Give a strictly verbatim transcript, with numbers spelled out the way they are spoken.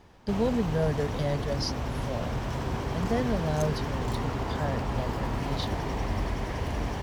The woman wrote her address in the form, and then allowed her to depart like her leisure.